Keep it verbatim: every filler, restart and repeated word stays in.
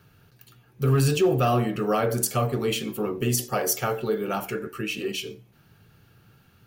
The residual value derives its calculation from a base price calculated after depreciation.